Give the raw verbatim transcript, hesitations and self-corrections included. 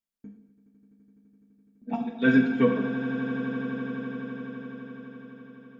لازم تشوفها.